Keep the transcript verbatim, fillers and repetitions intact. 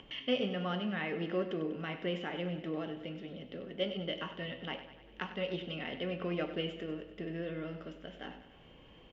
then in the morning right we go to my place right then we do all the things we need to do then in the afternoon like afternoon evening right then we go your place to to do the roller coaster stuff